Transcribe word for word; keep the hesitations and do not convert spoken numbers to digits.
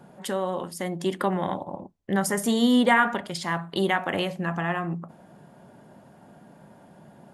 hecho sentir como, no sé si ira, porque ya ira por ahí es una palabra